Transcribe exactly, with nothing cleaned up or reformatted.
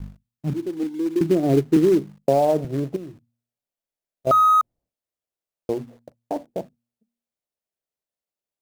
अभी तो मुंबई में आरसीबी और जीटी